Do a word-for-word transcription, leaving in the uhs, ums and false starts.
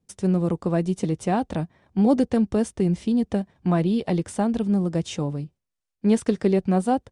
руководителя театра моды Темпеста Инфинита Марии Александровны Логачевой. Несколько лет назад